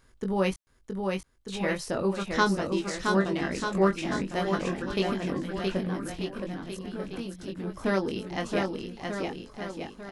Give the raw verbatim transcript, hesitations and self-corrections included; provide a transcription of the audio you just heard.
The boy, the boy, the chair so overcome by the extraordinary fortune that had overtaken him, overtaken him, overtaken him, clearly as yet, as yet, as yet.